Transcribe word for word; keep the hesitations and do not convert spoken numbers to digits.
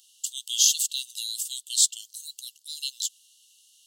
will be shifting their focus to corporate earnings.